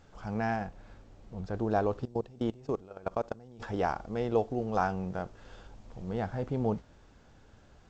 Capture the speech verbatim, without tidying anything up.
ครั้งหน้าผมจะดูแลรถพี่มุดให้ดีที่สุดเลยแล้วก็จะไม่มีขยะไม่รกรุงรังแบบผมไม่อยากให้พี่มุด